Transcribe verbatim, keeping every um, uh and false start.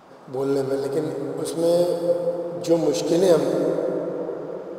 बोलने में, लेकिन उसमें जो मुश्किलें हम